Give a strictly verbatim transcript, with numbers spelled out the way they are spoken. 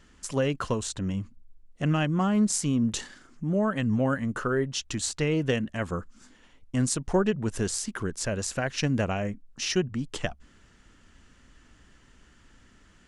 lay close to me, and my mind seemed more and more encouraged to stay than ever, and supported with a secret satisfaction that I should be kept.